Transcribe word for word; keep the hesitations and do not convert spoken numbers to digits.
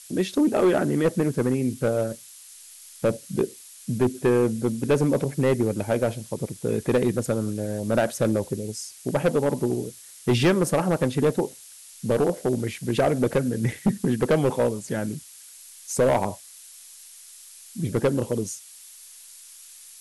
مش طويل قوي يعني مية واتنين وتمانين. ف ف ب... بت... ب... لازم بقى تروح نادي ولا حاجه عشان خاطر ت- تلاقي مثلا ملاعب سله وكده بس. وبحب برضو الجيم بصراحه، ما كانش ليا تقل، بروح ومش مش عارف بكمل مش بكمل خالص يعني الصراحه، مش بكمل خالص.